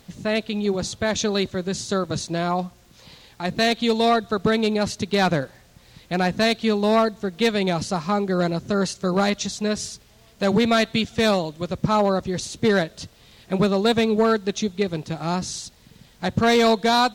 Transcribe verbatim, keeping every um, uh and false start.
thanking you especially for this service now. I thank you, Lord, for bringing us together. And I thank you, Lord, for giving us a hunger and a thirst for righteousness, that we might be filled with the power of your Spirit and with the living word that you've given to us. I pray, O God,